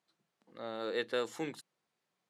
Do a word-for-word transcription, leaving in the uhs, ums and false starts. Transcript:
это функция